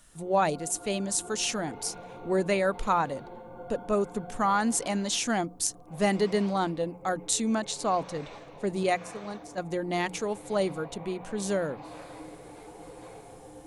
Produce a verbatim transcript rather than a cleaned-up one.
White is famous for shrimps, where they are potted, but both the prawns and the shrimps vended in London are too much salted for the excellence of their natural flavor to be preserved.